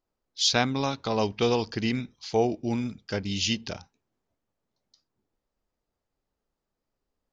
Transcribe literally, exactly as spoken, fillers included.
Sembla que l'autor del crim fou un kharigita.